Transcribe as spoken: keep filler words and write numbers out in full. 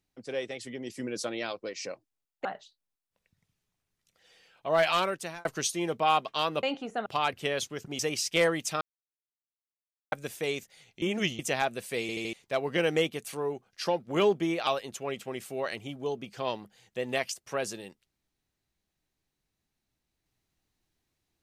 today. Thanks for giving me a few minutes on the Alec Lace Show. Much. All right, honored to have Christina Bobb on the Thank you so much. podcast with me. It's a scary time. Have the faith. You need to have the faith that we're going to make it through. Trump will be out in twenty twenty-four, and he will become the next president